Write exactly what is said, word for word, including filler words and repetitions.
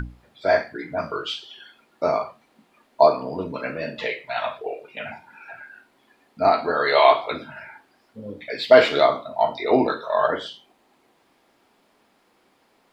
factory numbers uh, on an aluminum intake manifold, you know. Not very often, especially on, on the older cars.